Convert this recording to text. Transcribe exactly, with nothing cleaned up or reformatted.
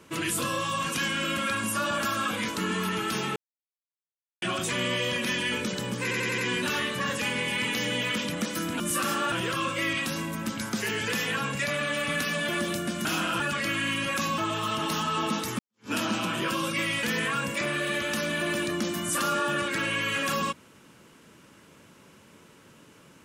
우리 소중한 사랑이 이뤄지는 그날까지 사랑이 그대 함께 나 여기로 나 여기에 함께 사랑을